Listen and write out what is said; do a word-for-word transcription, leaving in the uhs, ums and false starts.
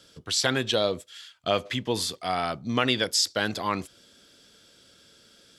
The percentage of of people's uh, money that's spent on